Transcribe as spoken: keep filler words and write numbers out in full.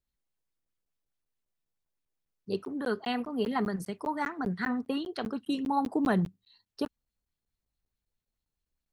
Vậy cũng được em, có nghĩa là mình sẽ cố gắng mình thăng tiến trong cái chuyên môn của mình. Chứ